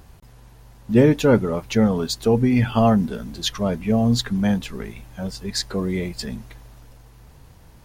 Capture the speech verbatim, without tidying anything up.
"Daily Telegraph" journalist Toby Harnden described Young's commentary as "excoriating".